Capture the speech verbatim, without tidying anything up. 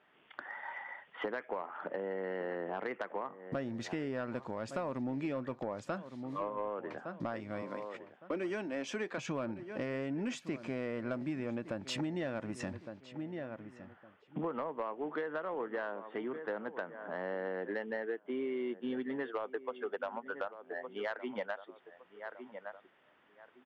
Zerakoa, eh, Arrietakoa. Bai, Bizkai aldekoa, ez da? Hor Mungi ondokoa, ez da? Hori da. Bai, bai, bai. Bueno, Jon, eh, zure kasuan, eh, noiztik eh, lanbide honetan tximinia garbitzen? Tximinia garbitzen. Bueno, ba, guk edarago, ja, zei urte honetan. Eh, lehen beti gini bilinez, ba, depoziok eta montetan. Ni arginen hasi. Ni arginen hasi.